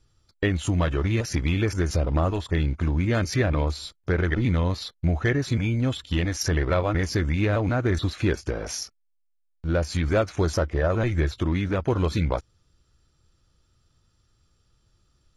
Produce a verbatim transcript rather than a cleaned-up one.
En su mayoría civiles desarmados que incluía ancianos, peregrinos, mujeres y niños quienes celebraban ese día una de sus fiestas. La ciudad fue saqueada y destruida por los invasores.